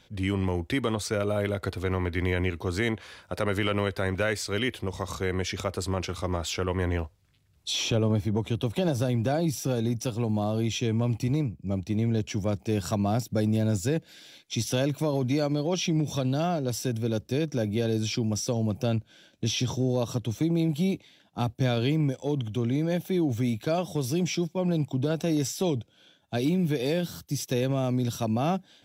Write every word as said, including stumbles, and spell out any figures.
דיון מהותי בנושא הלילה, כתבנו המדיני יניר קוזין. אתה מביא לנו את העמדה הישראלית נוכח משיכת הזמן של חמאס. שלום יניר. שלום אפי, בוקר טוב. כן, אז העמדה הישראלית צריך לומר היא שממתינים, ממתינים לתשובת חמאס בעניין הזה, שישראל כבר הודיעה מראש היא מוכנה לשאת ולתת, להגיע לאיזשהו מסע ומתן לשחרור החטופים, אם כי הפערים מאוד גדולים אפי, ובעיקר חוזרים שוב פעם לנקודת היסוד, האם ואיך תסתיים המלחמה,